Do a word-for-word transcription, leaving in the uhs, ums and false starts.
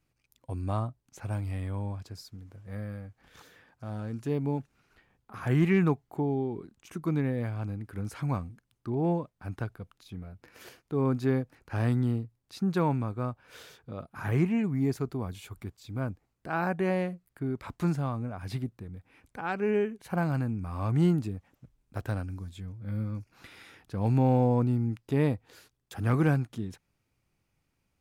엄마 사랑해요 하셨습니다. 예. 아, 이제 뭐 아이를 놓고 출근을 해야 하는 그런 상황도 안타깝지만 또 이제 다행히 친정엄마가 어, 아이를 위해서도 와주셨겠지만 딸의 그 바쁜 상황을 아시기 때문에 딸을 사랑하는 마음이 이제 나타나는 거죠. 어, 자, 어머님께 저녁을 한 끼